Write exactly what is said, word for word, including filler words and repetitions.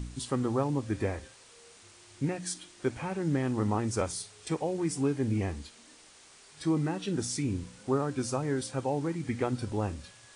is from the realm of the dead. Next, the pattern man reminds us to always live in the end. To imagine the scene where our desires have already begun to blend.